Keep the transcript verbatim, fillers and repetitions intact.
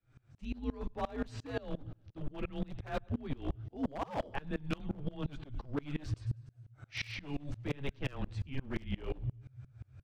dealer of buy or sell, the one and only Pat Boyle. Oh, wow. And then number one is the greatest show fan account in radio,